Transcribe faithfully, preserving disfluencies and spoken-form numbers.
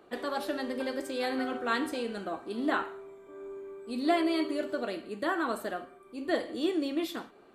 അടുത്ത വർഷം എന്തെങ്കിലുമൊക്കെ ചെയ്യാൻ നിങ്ങൾ പ്ലാൻ ചെയ്യുന്നുണ്ടോ? ഇല്ല ഇല്ല എന്ന് ഞാൻ തീർത്ത് പറയും. ഇതാണ് അവസരം. ഇത് ഈ നിമിഷം